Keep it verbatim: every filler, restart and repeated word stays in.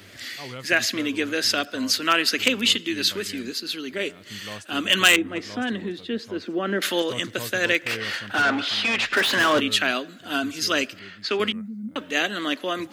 He's asked me to give this up, and so Nadia's like, hey, we should do this with you. This is really great. Um, and my, my son, who's just this wonderful, empathetic, um, huge personality child, um, he's like, so what are you doing up, Dad? And I'm like, well, I'm